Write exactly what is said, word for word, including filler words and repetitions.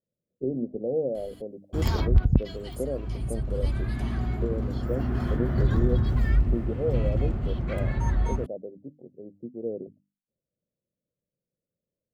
Eelmisel hooajal olid suurtevõistlustel korralikud konkurentsid, see õnnestas olümpiaviies, kuigi hooaja võitjad ka edetabeli tipus ei figureerinud.